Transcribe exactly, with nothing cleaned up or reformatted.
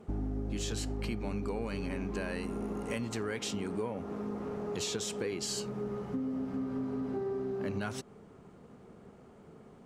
You just keep on going, and uh, any direction you go, it's just space and nothing.